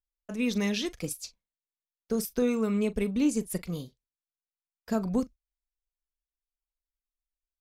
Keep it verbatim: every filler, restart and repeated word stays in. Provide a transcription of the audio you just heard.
подвижная жидкость, то стоило мне приблизиться к ней, как будто